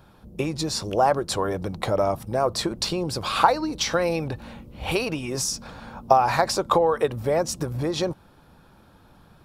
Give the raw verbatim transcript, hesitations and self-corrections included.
Aegis Laboratory have been cut off. Now two teams of highly trained Hades, uh, Hexacore Advanced Division.